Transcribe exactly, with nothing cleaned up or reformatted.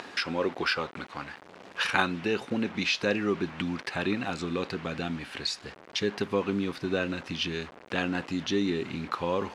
شما رو گشاد میکنه. خنده خون بیشتری رو به دورترین عضلات بدن میفرسته. چه اتفاقی میفته در نتیجه؟ در نتیجه این کار